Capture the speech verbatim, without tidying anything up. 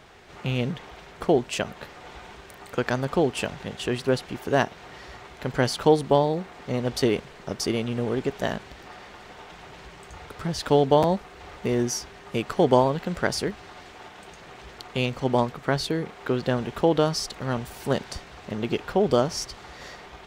and cold chunk. Click on the cold chunk and it shows you the recipe for that. Compressed coal ball and obsidian. Obsidian, you know where to get that. Compressed coal ball is a coal ball and a compressor. And coal ball and compressor goes down to coal dust around flint. And to get coal dust,